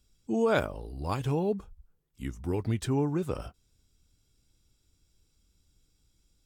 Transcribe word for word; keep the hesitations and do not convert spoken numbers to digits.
Well, Lightorb, you've brought me to a river.